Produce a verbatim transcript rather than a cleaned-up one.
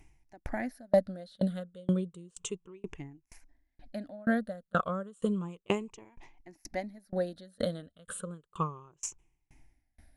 The price of admission had been reduced to threepence, in order that the artisan might enter and spend his wages in an excellent cause.